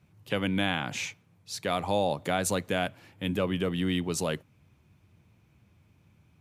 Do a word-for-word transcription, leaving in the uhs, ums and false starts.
Kevin Nash, Scott Hall, guys like that in W W E was like,